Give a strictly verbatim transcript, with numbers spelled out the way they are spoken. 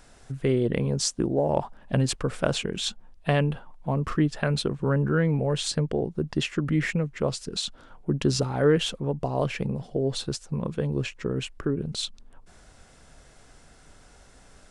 inveighed against the law and its professors, and, on pretense of rendering more simple the distribution of justice, were desirous of abolishing the whole system of English jurisprudence.